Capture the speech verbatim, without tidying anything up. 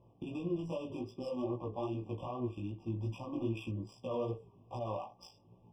He then decided to experiment with applying photography to the determination of stellar parallax.